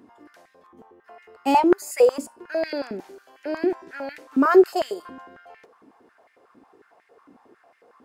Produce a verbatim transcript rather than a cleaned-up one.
M says mm, mm, mm, monkey.